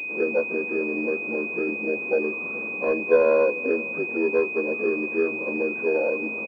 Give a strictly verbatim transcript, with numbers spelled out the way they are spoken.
Getting back to the gym and making more food, more solid. And uh, being particularly about being out there in the gym and making sure that I'm